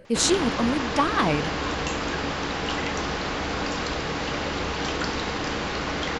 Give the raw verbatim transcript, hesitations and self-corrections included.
If she had only died!